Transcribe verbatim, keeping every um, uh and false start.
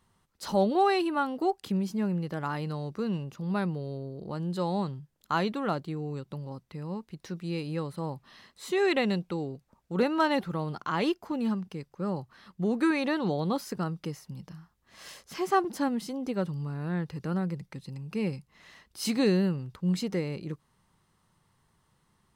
정오의 희망곡 김신영입니다. 라인업은 정말 뭐 완전 아이돌 라디오였던 것 같아요. 비투비에 이어서 수요일에는 또 오랜만에 돌아온 아이콘이 함께했고요. 목요일은 워너스가 함께했습니다. 새삼참 신디가 정말 대단하게 느껴지는 게 지금 동시대에 이렇게